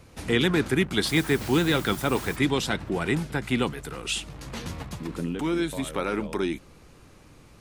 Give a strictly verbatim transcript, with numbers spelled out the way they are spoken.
El eme siete siete siete puede alcanzar objetivos a cuarenta kilómetros. Puedes disparar un proyectil